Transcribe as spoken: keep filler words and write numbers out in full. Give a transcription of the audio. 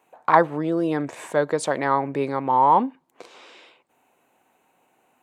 I really am focused right now on being a mom.